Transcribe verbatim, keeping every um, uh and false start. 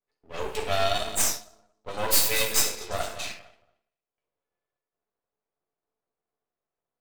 Low Japan's the most famous of the bunch.